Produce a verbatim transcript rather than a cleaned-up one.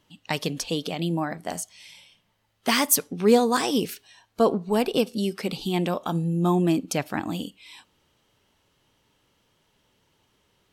I can take any more of this. That's real life. But what if you could handle a moment differently?